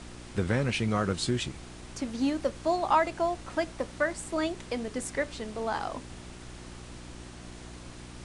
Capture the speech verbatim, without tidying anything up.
The Vanishing Art of Sushi. To view the full article, click the first link in the description below.